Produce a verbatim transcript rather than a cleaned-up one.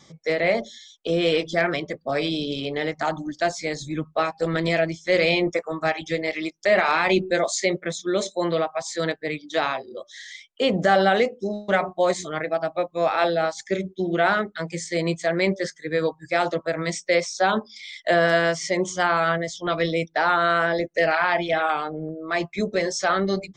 e chiaramente poi nell'età adulta si è sviluppato in maniera differente con vari generi letterari, però sempre sullo sfondo la passione per il giallo. E dalla lettura poi sono arrivata proprio alla scrittura, anche se inizialmente scrivevo più che altro per me stessa, eh, senza nessuna velleità letteraria, mai più pensando di